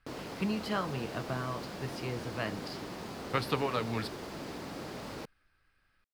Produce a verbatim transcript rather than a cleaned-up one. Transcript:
Can you tell me about this year's event? First of all, I will